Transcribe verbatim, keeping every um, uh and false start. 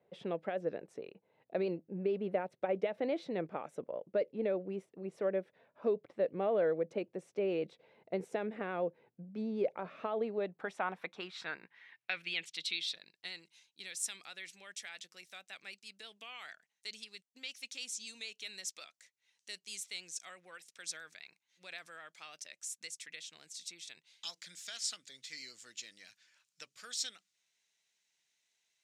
traditional presidency. I mean, maybe that's by definition impossible. But, you know, we we sort of hoped that Mueller would take the stage and somehow be a Hollywood personification of the institution. And, you know, some others more tragically thought that might be Bill Barr, that he would make the case you make in this book, that these things are worth preserving, whatever our politics, this traditional institution. I'll confess something to you, Virginia. The person